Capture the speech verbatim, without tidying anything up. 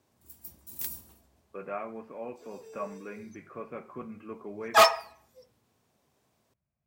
But I was also stumbling because I couldn't look away from